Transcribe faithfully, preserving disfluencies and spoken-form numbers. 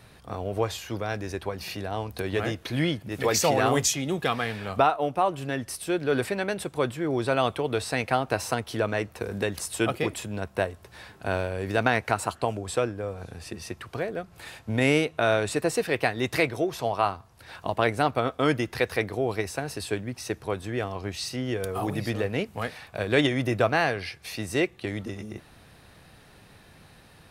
Euh, on voit souvent des étoiles filantes. Il y a ouais. des pluies d'étoiles filantes. Ils sont loin de chez nous quand même. Là. Ben, on parle d'une altitude. Là, le phénomène se produit aux alentours de cinquante à cent kilomètres d'altitude okay. au-dessus de notre tête. Euh, évidemment, quand ça retombe au sol, c'est tout près. Là. Mais euh, c'est assez fréquent. Les très gros sont rares. Alors, par exemple, un, un des très, très gros récents, c'est celui qui s'est produit en Russie euh, ah, au oui, début ça. de l'année. Ouais. Euh, là, il y a eu des dommages physiques, il y a eu des...